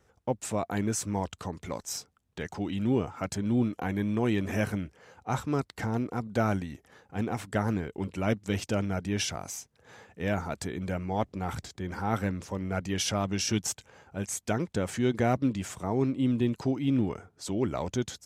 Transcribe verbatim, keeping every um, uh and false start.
Opfer eines Mordkomplotts. Der Koh-i-Noor hatte nun einen neuen Herren, Ahmad Khan Abdali, ein Afghane und Leibwächter Nadir Schahs. Er hatte in der Mordnacht den Harem von Nadir Schah beschützt. Als Dank dafür gaben die Frauen ihm den Koh-i-Noor. So lautet